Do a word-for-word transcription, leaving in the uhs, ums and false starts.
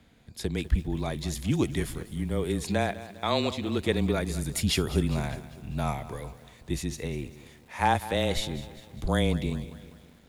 to make people like just view it different. You know, it's not, I don't want you to look at it and be like, this is a t-shirt hoodie line. Nah, bro. This is a high fashion branding